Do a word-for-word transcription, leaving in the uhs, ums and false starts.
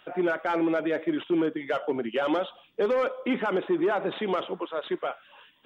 τι να κάνουμε να διαχειριστούμε την κακομοιριά μας. Εδώ είχαμε στη διάθεσή μας, όπως σας είπα,